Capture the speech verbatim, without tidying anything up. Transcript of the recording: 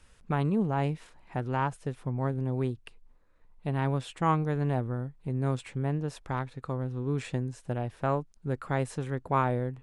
My new life had lasted for more than a week, and I was stronger than ever in those tremendous practical resolutions that I felt the crisis required